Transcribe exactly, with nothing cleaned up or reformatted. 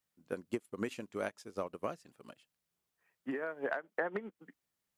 then give permission to access our device information. Yeah, I, I mean,